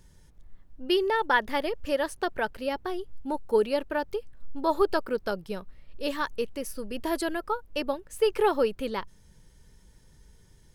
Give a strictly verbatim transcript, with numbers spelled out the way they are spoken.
ବିନା ବାଧାରେ ଫେରସ୍ତ ପ୍ରକ୍ରିୟା ପାଇଁ ମୁଁ କୋରିଅର୍ ପ୍ରତି ବହୁତ କୃତଜ୍ଞ। ଏହା ଏତେ ସୁବିଧାଜନକ ଏବଂ ଶୀଘ୍ର ହୋଇଥିଲା।